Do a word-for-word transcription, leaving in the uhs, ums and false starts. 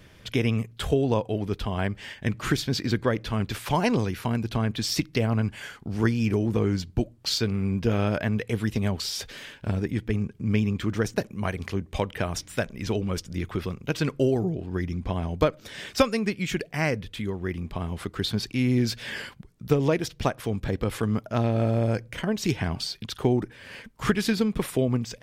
getting taller all the time, and Christmas is a great time to finally find the time to sit down and read all those books and uh, and everything else uh, that you've been meaning to address. That might include podcasts. That is almost the equivalent. That's an oral reading pile. But something that you should add to your reading pile for Christmas is the latest platform paper from uh, Currency House. It's called Criticism, Performance